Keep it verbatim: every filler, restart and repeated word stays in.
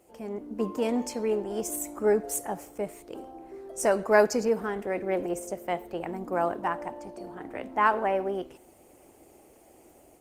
Can begin to release groups of fifty. So grow to two hundred, release to fifty, and then grow it back up to two hundred. That way we